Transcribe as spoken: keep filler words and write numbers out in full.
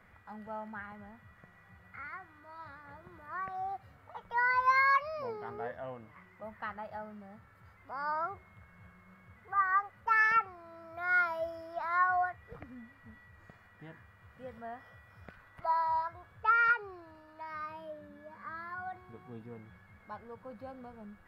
Ông vô mai mà. Bông cành đây ôn. Bông cành đây ôn nữa. Bông bông cành này ôn. Biết. Biết mà. Bông cành này ôn. Được người dùn. Bạn lúc cô dùn mà mình.